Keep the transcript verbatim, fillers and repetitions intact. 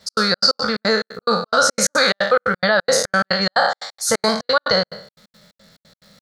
subió su primer, cuando se hizo viral por primera vez, pero en realidad, según tengo entendido,